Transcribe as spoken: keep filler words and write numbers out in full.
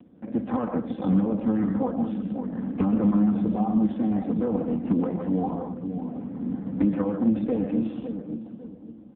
The targets of military importance undermine Saddam Hussein's ability to wage war. These are opening stages